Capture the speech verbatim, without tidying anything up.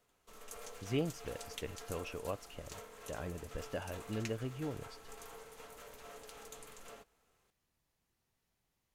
Sehenswert ist der historische Ortskern, der einer der besterhaltenen der Region ist.